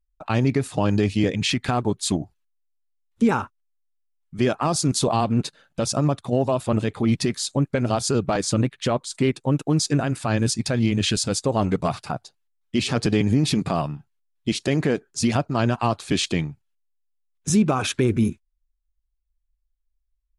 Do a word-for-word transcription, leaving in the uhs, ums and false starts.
Einige Freunde hier in Chicago zu? Ja. Wir aßen zu Abend, das an Matt Grover von Requitix und Ben Russell bei Sonic Jobs geht und uns in ein feines italienisches Restaurant gebracht hat. Ich hatte den Hühnchenparm. Ich denke, sie hatten eine Art Fischding. Sibash Baby.